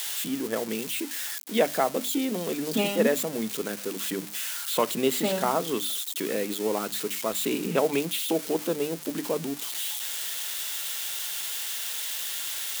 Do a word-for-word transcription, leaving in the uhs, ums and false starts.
filho realmente, e acaba que não, ele não Sim. se interessa muito, né, pelo filme. Só que nesses Sim. casos que, é, isolados que eu te passei, realmente tocou também o público adulto.